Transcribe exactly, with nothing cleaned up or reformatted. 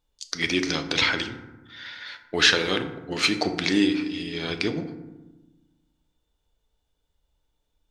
جديد لعبد الحليم وشغله وفي كوبليه يعجبه.